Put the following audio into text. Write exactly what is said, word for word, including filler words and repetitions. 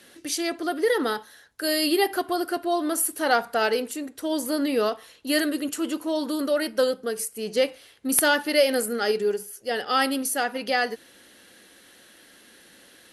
bir şey yapılabilir ama e, yine kapalı kapı olması taraftarıyım. Çünkü tozlanıyor. Yarın bir gün çocuk olduğunda orayı dağıtmak isteyecek. Misafire en azından ayırıyoruz. Yani aynı misafir geldi.